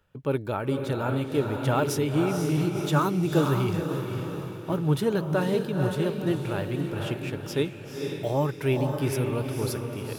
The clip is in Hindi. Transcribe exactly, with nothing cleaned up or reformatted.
पर गाड़ी चलाने के विचार से ही मेरी जान निकल रही है और मुझे लगता है कि मुझे अपने ड्राइविंग प्रशिक्षक से और ट्रेनिंग की ज़रूरत हो सकती है।